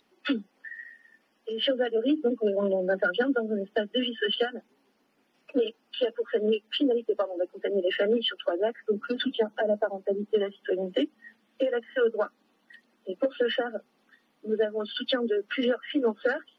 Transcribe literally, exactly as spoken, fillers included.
Et sur Valoris, donc, on, on intervient dans un espace de vie sociale, mais qui a pour finalité pardon, d'accompagner les familles sur trois axes, donc le soutien à la parentalité, la citoyenneté et l'accès aux droits. Et pour ce faire, nous avons le soutien de plusieurs financeurs qui